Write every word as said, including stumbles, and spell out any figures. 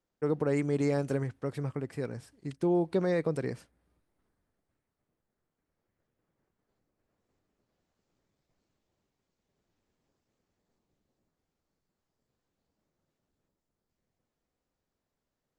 Creo que por ahí me iría entre mis próximas colecciones. ¿Y tú qué me contarías?